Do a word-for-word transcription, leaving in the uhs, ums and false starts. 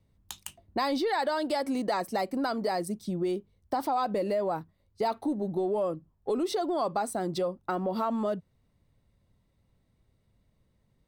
Nigeria don get leaders like Nnamdi Azikiwe, Tafawa Balewa, Yakubu Gowon, Olusegun Obasanjo and Muhammad